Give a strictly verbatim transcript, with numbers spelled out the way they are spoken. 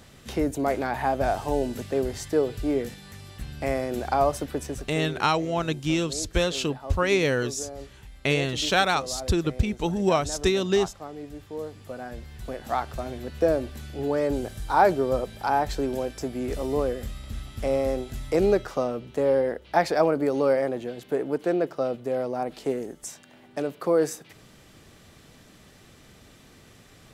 kids might not have at home, but they were still here. And I also participated. And I want to give special prayers and shout outs to the people who are still listening. Before, but I went rock climbing with them. When I grew up, I actually wanted to be a lawyer. And in the club, there, actually I want to be a lawyer and a judge, but within the club, there are a lot of kids. And of course,